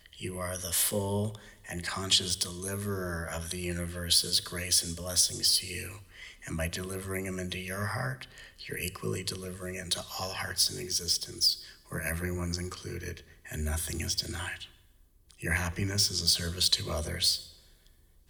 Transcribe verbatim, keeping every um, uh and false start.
You are the full and conscious deliverer of the universe's grace and blessings to you. And by delivering them into your heart, you're equally delivering it into all hearts in existence, where everyone's included and nothing is denied. Your happiness is a service to others.